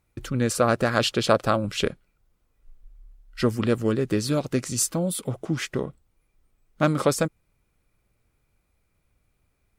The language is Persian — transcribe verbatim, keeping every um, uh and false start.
تونه ساعت هشت شب تموم شه. Je voulais voler des heures d'existence au couche-tôt. من میخواستم